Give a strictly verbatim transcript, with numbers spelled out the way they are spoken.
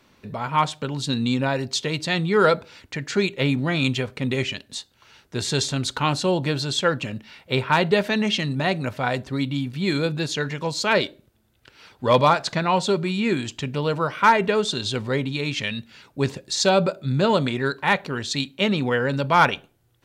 by hospitals in the United States and Europe to treat a range of conditions. The systems console gives a surgeon a high-definition magnified three D view of the surgical site. Robots can also be used to deliver high doses of radiation with sub-millimeter accuracy anywhere in the body.